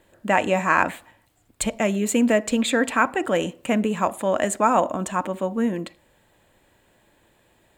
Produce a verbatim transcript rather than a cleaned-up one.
that you have. T- uh, using the tincture topically can be helpful as well on top of a wound.